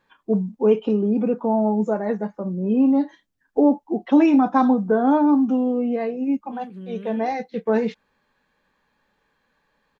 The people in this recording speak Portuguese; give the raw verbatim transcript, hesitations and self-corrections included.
o, o equilíbrio com os horários da família, o, o clima está mudando, e aí como é que fica, Uhum. né? Tipo, a gente